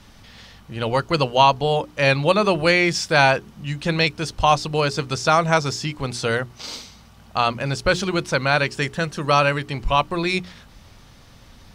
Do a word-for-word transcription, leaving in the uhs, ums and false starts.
You know, work with a wobble. And one of the ways that you can make this possible is if the sound has a sequencer, um, and especially with cymatics, they tend to route everything properly.